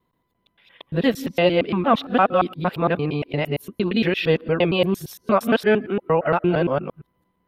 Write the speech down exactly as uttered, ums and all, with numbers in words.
The system involves leadership remains not certain or unknown.